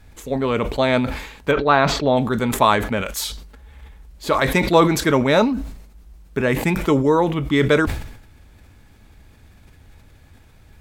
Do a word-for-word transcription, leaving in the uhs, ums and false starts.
formulate a plan that lasts longer than five minutes. So I think Logan's going to win, but I think the world would be a better